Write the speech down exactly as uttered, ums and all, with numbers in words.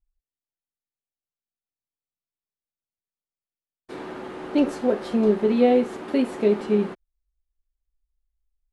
Thanks for watching the videos. Please go to